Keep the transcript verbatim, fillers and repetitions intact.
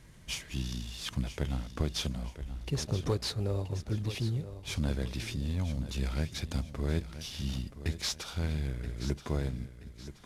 Je suis ce qu'on appelle un poète sonore. Qu'est-ce qu'un poète sonore? On peut le définir? Si on avait à le définir, on dirait que c'est un poète qui extrait le poème